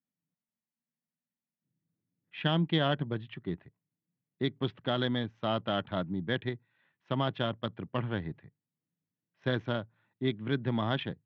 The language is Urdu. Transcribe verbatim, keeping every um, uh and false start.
شام کے آٹھ بج چکے تھے۔ ایک پستکالے میں سات آٹھ آدمی بیٹھے سماچار پتر پڑھ رہے تھے۔ سہسا ایک وردھ مہاشے